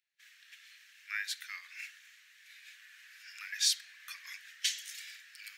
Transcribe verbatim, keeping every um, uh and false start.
Nice car. Nice sport car.